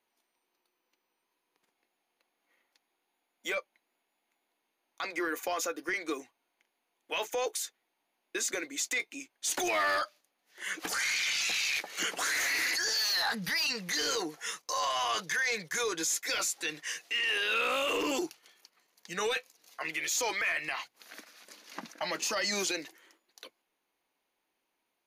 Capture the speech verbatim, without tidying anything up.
Yep. I'm getting ready to fall inside the green goo. Well, folks, this is going to be sticky. Squirt! Green goo! Oh, green goo, disgusting. Ew! You know what? I'm getting so mad now. I'm going to try using